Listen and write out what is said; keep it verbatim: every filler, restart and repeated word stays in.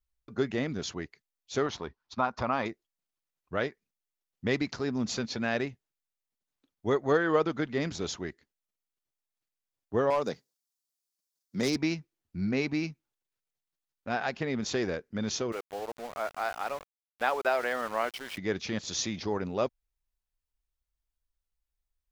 a good game this week. Seriously, it's not tonight, right? Maybe Cleveland, Cincinnati. Where, where are your other good games this week? Where are they? Maybe, maybe. I, I can't even say that. Minnesota, Baltimore. I, I, I don't. Now without Aaron Rodgers, you get a chance to see Jordan Love.